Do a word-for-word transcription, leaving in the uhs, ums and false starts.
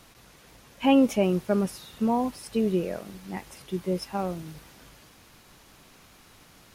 Painting from a small studio next to this home.